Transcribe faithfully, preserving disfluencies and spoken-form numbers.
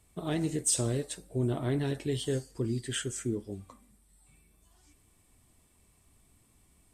Einige Zeit ohne einheitliche politische Führung.